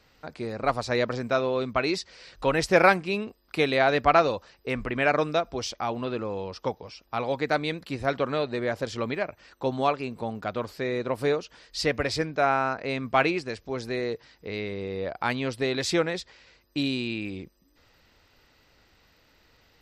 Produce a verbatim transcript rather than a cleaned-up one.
que Rafa se haya presentado en París con este ranking que le ha deparado en primera ronda pues a uno de los cocos. Algo que también quizá el torneo debe hacérselo mirar. Como alguien con catorce trofeos se presenta en París después de eh, años de lesiones y...